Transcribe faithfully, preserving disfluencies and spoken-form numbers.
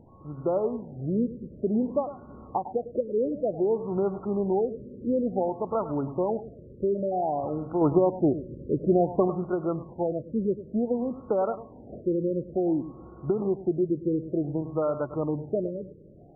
de dez, vinte, trinta, até quarenta vezes o mesmo criminoso e ele volta para a rua. Então, tem uma, um projeto que nós estamos entregando de forma sugestiva e a gente espera, pelo menos foi bem recebido pelos presidentes da, da Câmara do Senado,